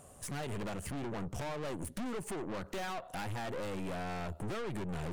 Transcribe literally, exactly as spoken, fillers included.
Last night hit about a three to one parlay. It was beautiful. It worked out. I had a uh, very good night.